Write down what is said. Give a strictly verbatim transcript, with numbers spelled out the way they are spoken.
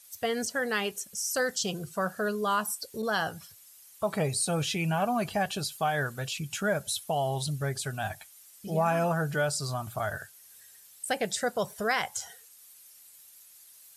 spends her nights searching for her lost love. Okay, so she not only catches fire, but she trips, falls, and breaks her neck yeah. while her dress is on fire. It's like a triple threat.